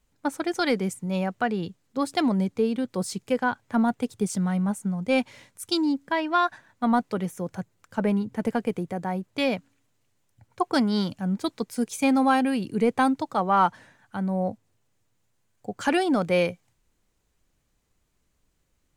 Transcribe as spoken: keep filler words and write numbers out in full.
まあ、それぞれですね、やっぱりどうしても寝ていると湿気が溜まってきてしまいますので、月にいっかいは、まあ、マットレスをた壁に立てかけていただいて、特にあのちょっと通気性の悪いウレタンとかはあのこう軽いので